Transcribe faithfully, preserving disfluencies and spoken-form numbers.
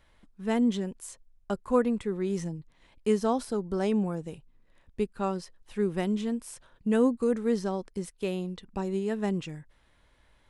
Vengeance, according to reason, is also blameworthy, because through vengeance no good result is gained by the avenger.